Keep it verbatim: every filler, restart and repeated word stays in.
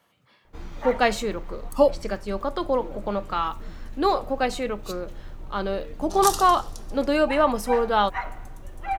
公開収録しちがつようかとここのかの公開収録、あのここのかの土曜日はもうソールドアウト